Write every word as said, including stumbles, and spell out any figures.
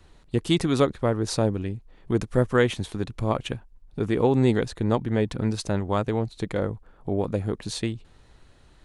Yaquita was occupied with Cybele, with the preparations for the departure, though the old negress could not be made to understand why they wanted to go, or what they hoped to see.